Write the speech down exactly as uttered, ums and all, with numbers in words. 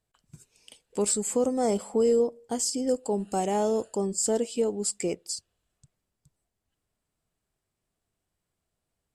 Por su forma de juego ha sido comparado con Sergio Busquets.